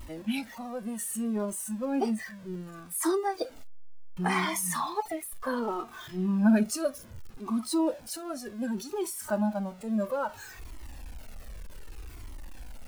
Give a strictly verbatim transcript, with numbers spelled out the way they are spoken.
猫ですよ。すごいですね。そんなに、うん、えー、そうですか。うん、なんか一応ご長長寿なんかギネスかなんか載ってるのが